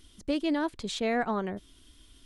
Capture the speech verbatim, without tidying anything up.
big enough to share honor.